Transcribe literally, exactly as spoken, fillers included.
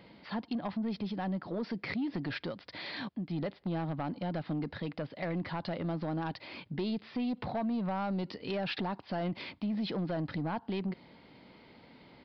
Es hat ihn offensichtlich in eine große Krise gestürzt. Und die letzten Jahre waren eher davon geprägt, dass Aaron Carter immer so eine Art B C-Promi war mit eher Schlagzeilen, die sich um sein Privatleben